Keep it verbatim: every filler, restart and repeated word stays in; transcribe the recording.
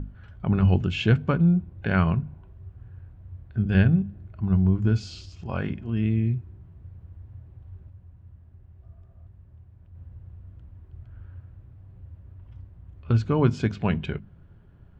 I'm going to hold the shift button down, and then I'm going to move this slightly. Let's go with six point two.